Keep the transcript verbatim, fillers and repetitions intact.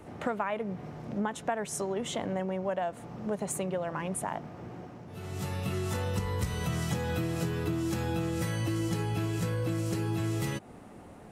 provide a much better solution than we would have with a singular mindset.